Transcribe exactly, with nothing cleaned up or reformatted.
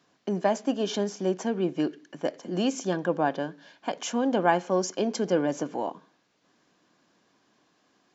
Investigations later revealed that Lee's younger brother had thrown the rifles into the reservoir.